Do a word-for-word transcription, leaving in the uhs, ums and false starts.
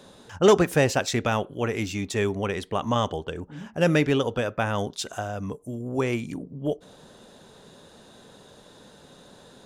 A little bit first actually about what it is you do and what it is Black Marble do, mm-hmm. and then maybe a little bit about um, where you, what